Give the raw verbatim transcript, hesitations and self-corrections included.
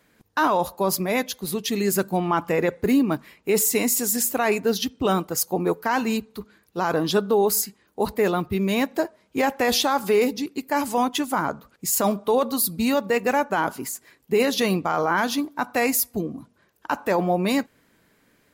A Orcosméticos utiliza como matéria-prima essências extraídas de plantas como eucalipto, laranja doce, hortelã-pimenta e até chá verde e carvão ativado. E são todos biodegradáveis, desde a embalagem até a espuma. Até o momento,